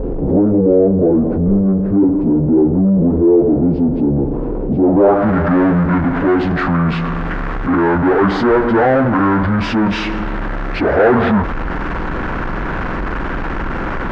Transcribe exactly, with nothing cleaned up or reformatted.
bring along my communion kit, and uh, knew we would have a visit. And uh, as I walked in the door, we did the pleasantries, and uh, I sat down, and he says, "So how's your